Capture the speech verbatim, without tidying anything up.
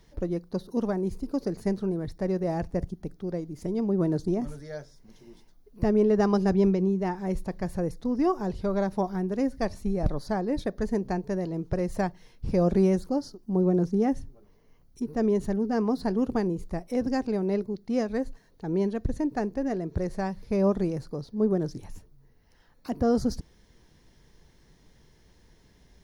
Proyectos urbanísticos del Centro Universitario de Arte, Arquitectura y Diseño. Muy buenos días. Buenos días, mucho gusto. También le damos la bienvenida a esta casa de estudio al geógrafo Andrés García Rosales, representante de la empresa Georriesgos. Muy buenos días. Y también saludamos al urbanista Edgar Leonel Gutiérrez, también representante de la empresa Georriesgos. Muy buenos días. A todos ustedes.